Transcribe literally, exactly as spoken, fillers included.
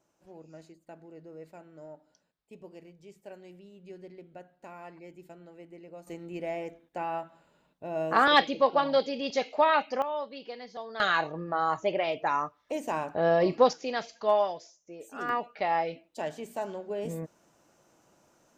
piattaforma ci sta pure dove fanno tipo che registrano i video delle battaglie, ti fanno vedere le cose in diretta, eh, Ah, tipo quando soprattutto. ti dice qua trovi, che ne so, un'arma segreta, eh, i Esatto, posti nascosti. Ah, sì, ok. cioè ci stanno questi. Mm.